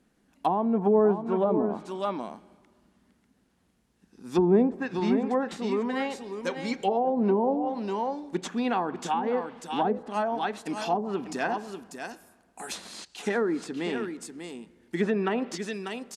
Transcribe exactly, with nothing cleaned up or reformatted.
Omnivore's dilemma. dilemma. The link that the these link works that illuminate, illuminate that we all know, all know between our between diet, our diet lifestyle, lifestyle, and causes of, and death, causes of death are scary to me. Scary to me. Because in nineteen